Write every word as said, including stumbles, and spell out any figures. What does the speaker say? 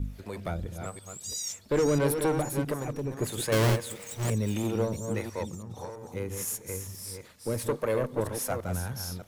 muy padres, ¿no? Pero bueno, esto es básicamente lo que sucede en el libro de Job, ¿no? Es, es puesto a prueba por Satanás